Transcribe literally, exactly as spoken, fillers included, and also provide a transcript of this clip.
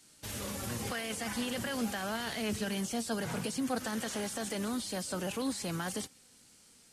Pues aquí le preguntaba eh, Florencia sobre por qué es importante hacer estas denuncias sobre Rusia, más después